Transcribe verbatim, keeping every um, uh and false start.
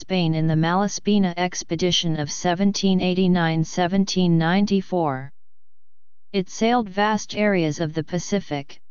Spain in the Malaspina expedition of seventeen eighty-nine to seventeen ninety-four. It sailed vast areas of the Pacific,